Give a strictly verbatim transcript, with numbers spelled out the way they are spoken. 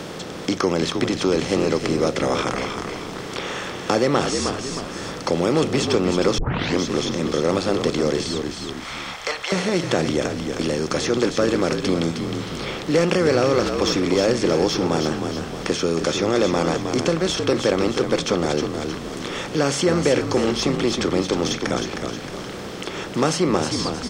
y con el espíritu del género que iba a trabajar. Además, como hemos visto en numerosos ejemplos en programas anteriores, el viaje a Italia y la educación del padre Martini le han revelado las posibilidades de la voz humana que su educación alemana y tal vez su temperamento personal la hacían ver como un simple instrumento musical. Más y más,